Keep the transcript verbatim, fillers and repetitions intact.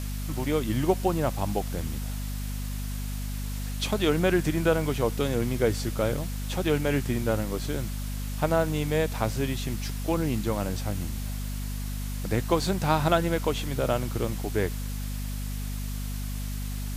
무려 일곱 번이나 반복됩니다. 첫 열매를 드린다는 것이 어떤 의미가 있을까요? 첫 열매를 드린다는 것은 하나님의 다스리심 주권을 인정하는 삶입니다. 내 것은 다 하나님의 것입니다 라는 그런 고백,